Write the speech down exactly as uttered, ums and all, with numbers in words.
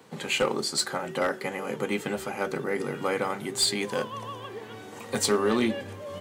to show this is kind of dark anyway, but even if I had the regular light on, you'd see that it's a really